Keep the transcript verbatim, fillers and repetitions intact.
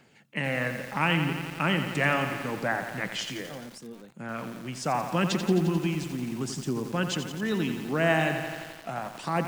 And I'm I am down to go back next year. Oh, absolutely. Uh, we saw a bunch of cool movies. We listened to a bunch of really rad uh, podcasts.